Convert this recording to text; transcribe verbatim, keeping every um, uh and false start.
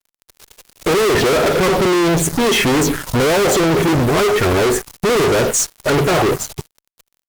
In Asia, accompanying species may also include white eyes, minivets, and feathers.